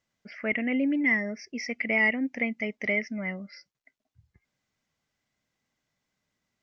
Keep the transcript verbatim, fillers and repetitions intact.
Fueron eliminados y se crearon treinta y tres nuevos.